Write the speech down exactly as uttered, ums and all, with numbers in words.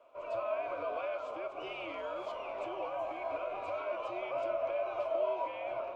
Time in the last fifty years, two unbeaten untied teams have met in a bowl game.